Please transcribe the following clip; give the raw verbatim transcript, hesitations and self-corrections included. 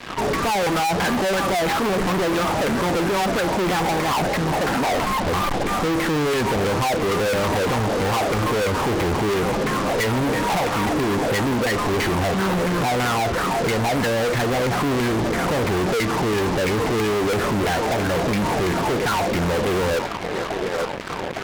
在我们很多的数学同学有很多的优惠可以让大家来申请哦。这次整个花博的活动的话，针对数学是前后期是全力在咨询哦。那那也难得台湾市政府这一次等于是有史以来办的第一次最大型的这个